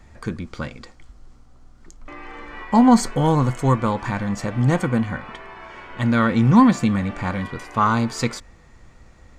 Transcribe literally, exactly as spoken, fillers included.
could be played. Almost all of the four-bell patterns have never been heard, and there are enormously many patterns with five, six